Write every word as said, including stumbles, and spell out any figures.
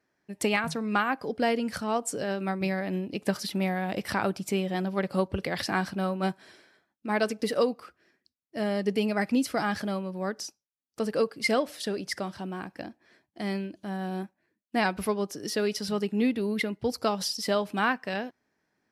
een theatermaakopleiding gehad. Uh, maar meer een, ik dacht dus meer, uh, ik ga auditeren en dan word ik hopelijk ergens aangenomen. Maar dat ik dus ook uh, de dingen waar ik niet voor aangenomen word, dat ik ook zelf zoiets kan gaan maken. En uh, nou ja, bijvoorbeeld zoiets als wat ik nu doe, zo'n podcast zelf maken.